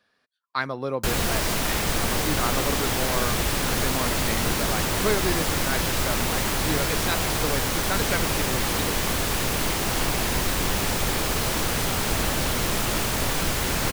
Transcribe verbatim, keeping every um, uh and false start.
I'm a little bit less, you know, I'm a little bit more, a bit more extended, but like clearly this is not just some like, you know, it's not just the way, it's not a seven people.